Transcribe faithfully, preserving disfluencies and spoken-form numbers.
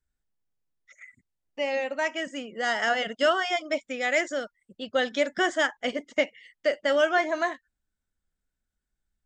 De verdad que sí. A, a ver, yo voy a investigar eso y cualquier cosa, este, te, te vuelvo a llamar.